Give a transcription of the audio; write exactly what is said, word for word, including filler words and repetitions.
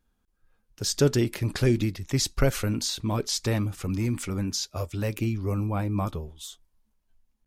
The study concluded this preference might stem from the influence of leggy runway models.